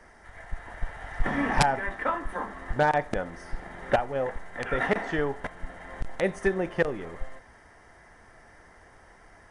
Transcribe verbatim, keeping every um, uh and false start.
have come from? magnums that will, if they hit you, instantly kill you.